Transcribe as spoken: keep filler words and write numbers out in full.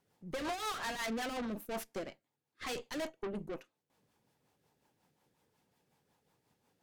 ndemowo ala ñalawma foftere hay alet o liggoto